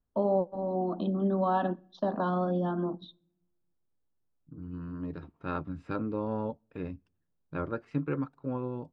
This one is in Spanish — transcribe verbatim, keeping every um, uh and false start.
o en un lugar cerrado, digamos? Mm, Mira, estaba pensando, eh, la verdad que siempre es más cómodo